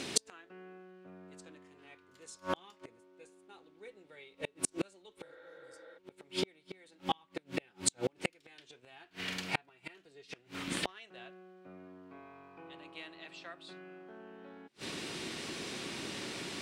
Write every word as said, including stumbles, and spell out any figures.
This time, it's going to connect this octave. That's not written very, it doesn't look very, but from here to here is an octave down. So I want to take advantage of that, have my hand position, find that, and again, F sharps.